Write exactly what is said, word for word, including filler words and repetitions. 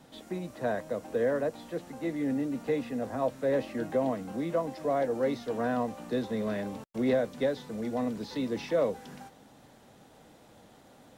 speed tack up there. That's just to give you an indication of how fast you're going. We don't try to race around Disneyland. We have guests and we want them to see the show.